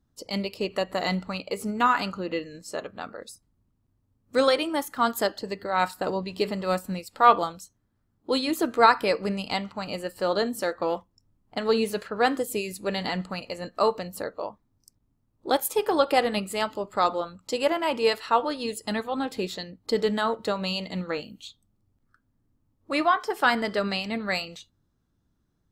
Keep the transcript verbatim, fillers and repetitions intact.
to indicate that the endpoint is not included in the set of numbers. Relating this concept to the graphs that will be given to us in these problems, we'll use a bracket when the endpoint is a filled-in circle, and we'll use a parentheses when an endpoint is an open circle. Let's take a look at an example problem to get an idea of how we'll use interval notation to denote domain and range. We want to find the domain and range